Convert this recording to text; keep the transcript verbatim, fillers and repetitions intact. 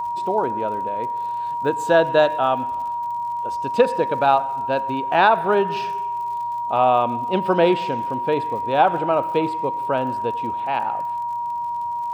story the other day that said that um, a statistic about that the average um, information from Facebook, the average amount of Facebook friends that you have,